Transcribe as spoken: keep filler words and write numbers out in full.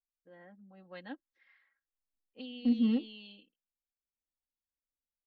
¿verdad? Muy buena. Ujú. Y